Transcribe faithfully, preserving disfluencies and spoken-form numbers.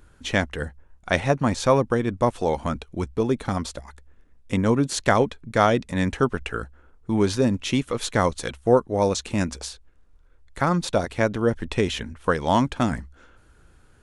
Chapter: I had my celebrated buffalo hunt with Billy Comstock, a noted scout, guide, and interpreter, who was then chief of scouts at Fort Wallace, Kansas. Comstock had the reputation, for a long time,